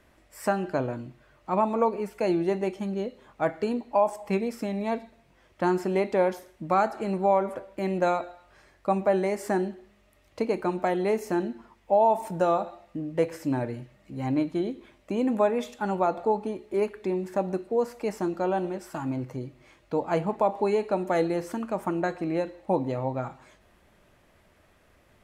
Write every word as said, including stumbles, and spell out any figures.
संकलन। अब हम लोग इसका यूजेज देखेंगे। A team of three senior translators was involved in the compilation, ठीक है, कंपाइलेशन ऑफ द डिक्शनरी, यानी कि तीन वरिष्ठ अनुवादकों की एक टीम शब्दकोश के संकलन में शामिल थी। तो आई होप आपको ये कंपाइलेशन का फंडा क्लियर हो गया होगा।